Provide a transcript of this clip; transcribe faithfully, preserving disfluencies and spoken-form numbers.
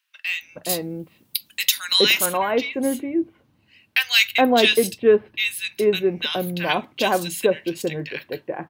and, and eternalized, eternalized synergies. synergies. And like, it and, like, just, it just isn't, isn't enough, enough to have just a synergistic, synergistic deck. deck.